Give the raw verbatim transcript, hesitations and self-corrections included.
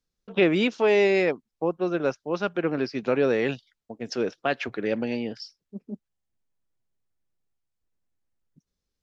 Lo que vi fue fotos de la esposa, pero en el escritorio de él, como que en su despacho, que le llaman ellos.